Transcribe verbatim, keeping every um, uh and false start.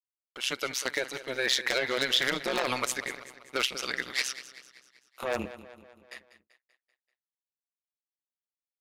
פשוט המשחקי הטריפל איי שכרגע עולים שבעים דולר לא מצדיקים. זה לא שאני רוצה להגיד בכסף. נכון.